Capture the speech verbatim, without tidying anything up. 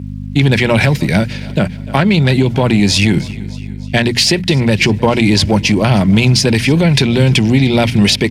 even if you're not healthy. Uh, no, I mean that your body is you. And accepting that your body is what you are means that if you're going to learn to really love and respect